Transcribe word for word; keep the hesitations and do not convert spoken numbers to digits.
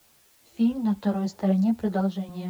фильм на второй стороне продолжение